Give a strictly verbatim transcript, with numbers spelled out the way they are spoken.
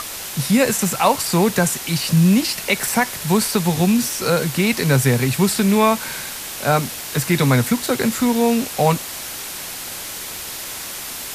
Hier ist es auch so, dass ich nicht exakt wusste, worum es äh, geht in der Serie. Ich wusste nur, ähm, es geht um eine Flugzeugentführung und